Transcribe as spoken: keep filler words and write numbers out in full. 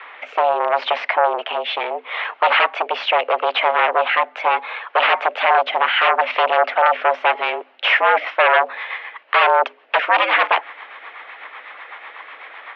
saying was just communication. We had to be straight with each other. We had to we had to tell each other how we're feeling twenty-four seven, truthful. And if we didn't have that